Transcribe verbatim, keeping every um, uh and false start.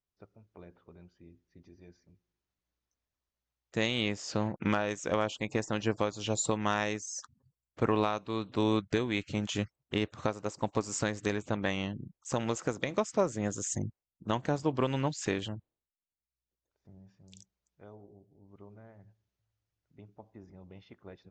Está completo, podemos se, se dizer assim. Tem isso, mas eu acho que em questão de voz eu já sou mais pro lado do The Weeknd. E por causa das composições dele também. São músicas bem gostosinhas, assim. Não que as do Bruno não sejam. Sim, sim. É, o, o Bruno é bem popzinho, bem chiclete.